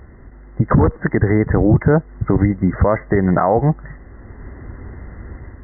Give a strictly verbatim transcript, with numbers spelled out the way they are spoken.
Die kurze gedrehte Rute sowie die vorstehenden Augen